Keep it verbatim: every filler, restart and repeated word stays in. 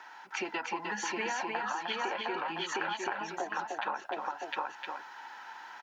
Ziel der Bundeswehr ist der Dienst ins Oberstdeutsche.